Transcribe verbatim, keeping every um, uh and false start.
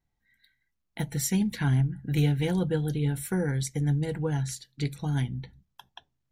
At the same time, the availability of furs in the Midwest declined.